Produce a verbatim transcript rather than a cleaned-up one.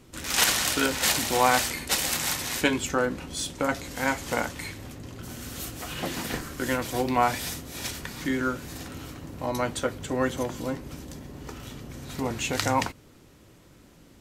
The black Pinstripe spec halfback. They're gonna have to hold my computer on my tech toys, hopefully. Let's go ahead and check out